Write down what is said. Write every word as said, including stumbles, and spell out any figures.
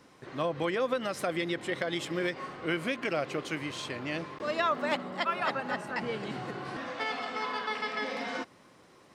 No bojowe nastawienie, przyjechaliśmy wygrać oczywiście, nie? Bojowe, bojowe nastawienie.